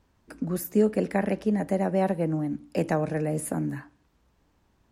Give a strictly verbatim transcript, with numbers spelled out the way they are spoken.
Guztiok elkarrekin atera behar genuen, eta horrela izan da.